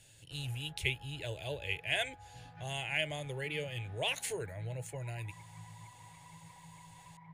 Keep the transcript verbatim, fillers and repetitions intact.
E V K E L L A M. Uh, I am on the radio in Rockford on one oh four point nine.